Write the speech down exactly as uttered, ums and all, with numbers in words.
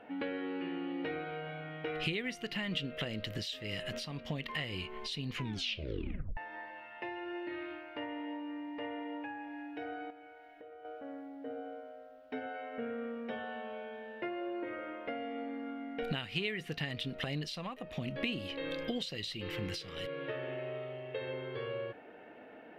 Here is the tangent plane to the sphere at some point A, seen from the Sun. Now here is the tangent plane at some other point B, also seen from the side.